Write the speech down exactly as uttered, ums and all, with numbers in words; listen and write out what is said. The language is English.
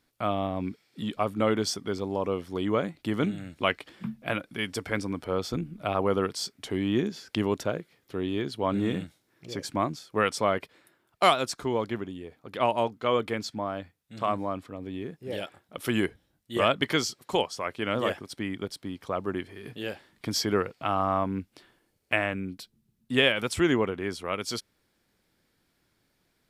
um, you, I've noticed that there's a lot of leeway given, mm. like, and it depends on the person, uh, whether it's two years, give or take, three years, one mm. year, yeah. six months, where it's like, all right, that's cool. I'll give it a year. I'll, I'll go against my mm. timeline for another year. Yeah, yeah. Uh, for you, yeah. right? Because of course, like you know, like yeah. let's be let's be collaborative here. Yeah, consider it. Um, and yeah, that's really what it is, right? It's just